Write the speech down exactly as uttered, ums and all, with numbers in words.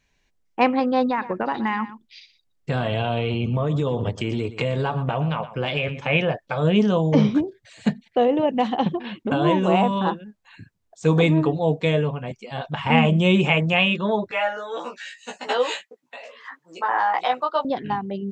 Em hay nghe nhạc của các bạn nào? Trời ơi, mới vô mà chị liệt kê Lâm Bảo Ngọc là em thấy là tới luôn. Tới luôn à? Đúng Tới gu của em hả? luôn. Subin cũng ok luôn. Hồi nãy chị- à, Ừ, Hà Nhi, Hà Nhi cũng ok luôn. đúng. Mà em có công nhận là mình